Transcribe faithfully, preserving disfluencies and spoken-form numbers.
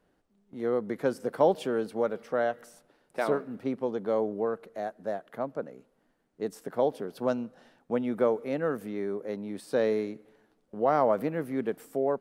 You know, because the culture is what attracts talent. Certain people to go work at that company. It's the culture. It's when, when you go interview and you say, wow, I've interviewed at four